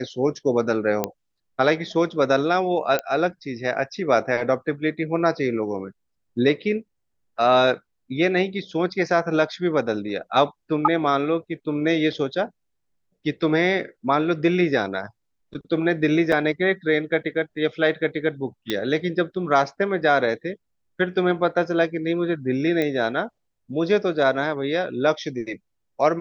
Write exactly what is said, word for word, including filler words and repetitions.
सोच को बदल रहे हो। हालांकि सोच बदलना वो अ- अलग चीज है, अच्छी बात है, अडॉप्टेबिलिटी होना चाहिए लोगों में। लेकिन आ, ये नहीं कि सोच के साथ लक्ष्य भी बदल दिया। अब तुमने मान लो कि तुमने ये सोचा कि तुम्हें मान लो दिल्ली जाना है, तो तुमने दिल्ली जाने के लिए ट्रेन का टिकट या फ्लाइट का टिकट बुक किया। लेकिन जब तुम रास्ते में जा रहे थे, फिर तुम्हें पता चला कि नहीं, मुझे दिल्ली नहीं जाना, मुझे तो जाना है भैया लक्षद्वीप। और